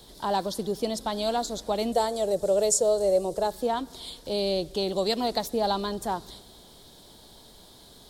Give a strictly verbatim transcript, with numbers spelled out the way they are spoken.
a la Constitución española, a esos cuarenta años de progreso, de democracia, eh, que el Gobierno de Castilla-La Mancha